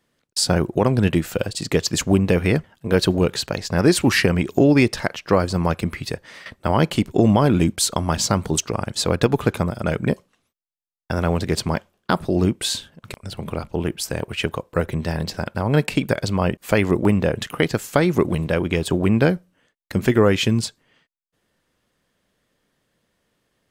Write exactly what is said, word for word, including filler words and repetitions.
So what I'm going to do first is go to this window here and go to Workspace. Now this will show me all the attached drives on my computer. Now I keep all my loops on my samples drive. So I double click on that and open it. And then I want to go to my Apple loops. Okay, there's one called Apple loops there, which I've got broken down into that. Now I'm going to keep that as my favorite window. To create a favorite window, we go to Window, Configurations,